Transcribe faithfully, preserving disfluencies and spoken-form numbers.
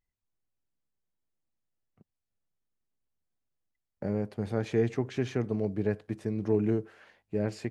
Evet, mesela şeye çok şaşırdım, o Brad Pitt'in rolü